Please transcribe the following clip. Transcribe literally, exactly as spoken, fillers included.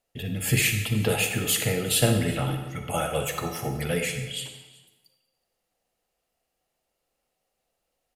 an efficient industrial scale assembly line for biological formulations.